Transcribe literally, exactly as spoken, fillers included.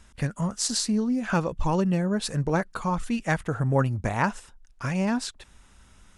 "Can Aunt Cecilia have Apollinaris and black coffee after her morning bath?" I asked.